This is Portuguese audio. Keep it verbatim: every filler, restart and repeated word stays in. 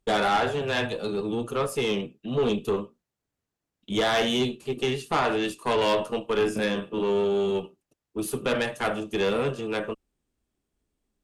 Garagem, né? Lucram assim, muito. E aí, o que que eles fazem? Eles colocam, por exemplo, os supermercados grandes, né?